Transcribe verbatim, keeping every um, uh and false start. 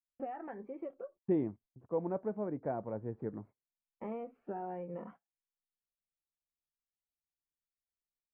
Se arman, ¿sí es cierto? Sí, es como una prefabricada, por así decirlo. Esa vaina.